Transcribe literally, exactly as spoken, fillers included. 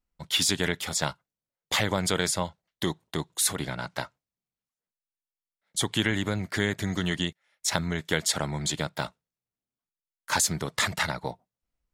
기지개를 켜자 팔관절에서 뚝뚝 소리가 났다. 조끼를 입은 그의 등 근육이 잔물결처럼 움직였다. 가슴도 탄탄하고